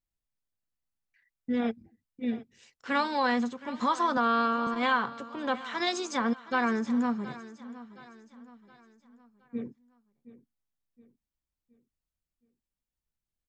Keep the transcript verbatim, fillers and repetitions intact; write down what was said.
음, 음. 그런 거에서 조금 벗어나야 조금 더 편해지지 않을까라는 생각을 해. 음.